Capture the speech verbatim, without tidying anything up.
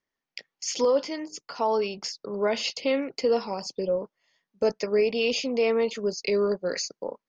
Slotin's colleagues rushed him to the hospital, but the radiation damage was irreversible.